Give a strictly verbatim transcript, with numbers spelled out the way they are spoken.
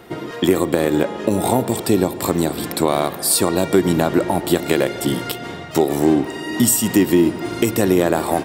Les rebelles ont remporté leur première victoire sur l'abominable Empire Galactique. Pour vous, I C T V est allé à la rencontre.